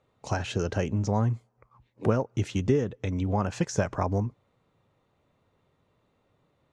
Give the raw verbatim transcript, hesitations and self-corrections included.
Clash of the Titans line? Well, if you did and you want to fix that problem,